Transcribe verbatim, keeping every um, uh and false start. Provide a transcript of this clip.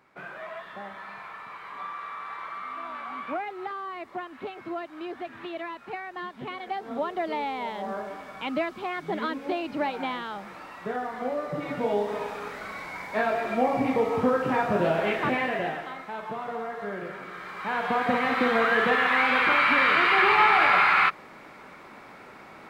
We're live from Kingswood Music Theatre at Paramount Canada's Wonderland. And there's Hanson on stage right now. There are more people, uh, more people per capita in Canada have bought a record, have bought the Hanson record than anyone in the country.